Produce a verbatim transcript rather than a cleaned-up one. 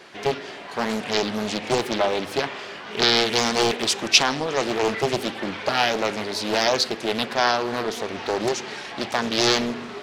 con el municipio de Filadelfia, eh, donde escuchamos las diferentes dificultades, las necesidades que tiene cada uno de los territorios y también